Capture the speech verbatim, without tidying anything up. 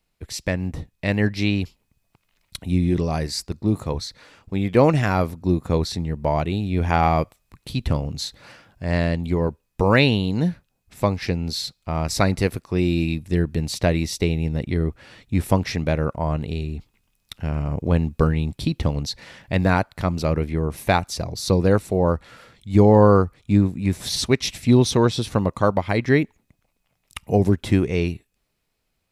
expend energy, you utilize the glucose. When you don't have glucose in your body, you have ketones, and your brain functions uh, scientifically. There have been studies stating that you you function better on a uh, when burning ketones, and that comes out of your fat cells. So therefore, your you you've switched fuel sources from a carbohydrate over to a